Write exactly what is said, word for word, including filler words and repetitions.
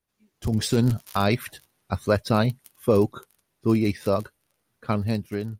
Twngsten, Aifft, athletau, ffowc, ddwyieithog, canhedryn.